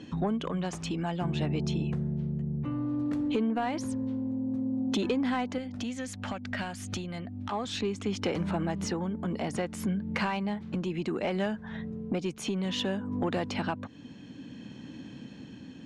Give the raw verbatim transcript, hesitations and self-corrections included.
rund um das Thema Longevity. Hinweis: Die Inhalte dieses Podcasts dienen ausschließlich der Information und ersetzen keine individuelle, medizinische oder therapeutische